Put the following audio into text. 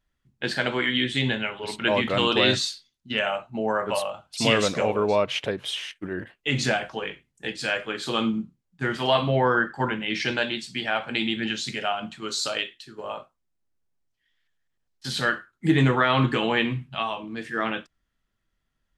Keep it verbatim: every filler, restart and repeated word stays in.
is kind of what you're using, and a little bit of utilities. Yeah, more of it's, a it's more of an Overwatch type shooter. Exactly, exactly. So then there's a lot more coordination that needs to be happening, even just to get onto a site to uh to start getting the round going. Um, if you're on a